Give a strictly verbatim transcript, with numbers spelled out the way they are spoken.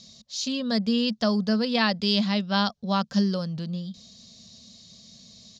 ꯁꯤꯃꯗꯤ ꯇꯧꯗꯕ ꯌꯥꯗꯦ ꯍꯥꯏꯕ ꯋꯥꯈꯜꯂꯣꯟꯗꯨꯅꯤ꯫